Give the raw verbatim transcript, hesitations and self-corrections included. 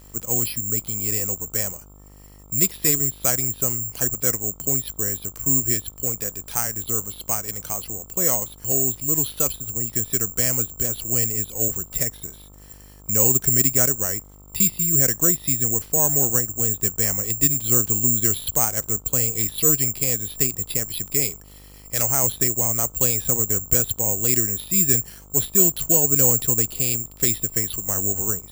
with O S U making it in over Bama. Nick Saban citing some hypothetical point spreads to prove his point that the Tide deserve a spot in the college football playoffs holds little substance when you consider Bama's best win is over Texas. No, the committee got it right. T C U had a great season with far more ranked wins than Bama and didn't deserve to lose their spot after playing a surging Kansas State in the championship game. And Ohio State, while not playing some of their best ball later in the season, was still twelve and oh until they came face-to-face with my Wolverines.